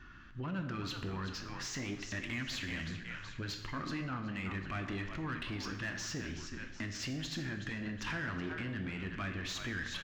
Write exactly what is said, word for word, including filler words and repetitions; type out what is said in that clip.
One of those boards, Sate at Amsterdam, was partly nominated by the authorities of that city and seems to have been entirely animated by their spirit.